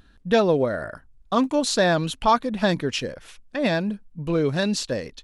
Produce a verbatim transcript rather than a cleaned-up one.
Delaware, Uncle Sam's Pocket Handkerchief, and Blue Hen State.